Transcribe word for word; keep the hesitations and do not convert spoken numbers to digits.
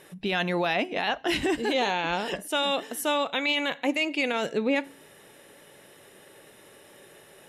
be on your way. Yeah. yeah. So, so, I mean, I think, you know, we have